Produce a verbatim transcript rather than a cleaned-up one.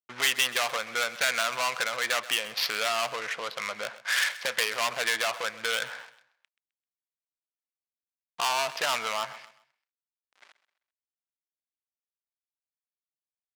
不一定叫馄饨，在南方可能会叫扁食啊，或者说什么的，在北方它就叫馄饨。哦，这样子吗？